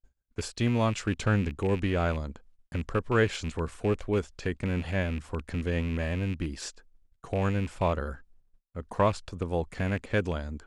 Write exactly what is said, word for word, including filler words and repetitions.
The steam launch returned to Gourbi Island, and preparations were forthwith taken in hand for conveying man and beast, corn and fodder, across to the volcanic headland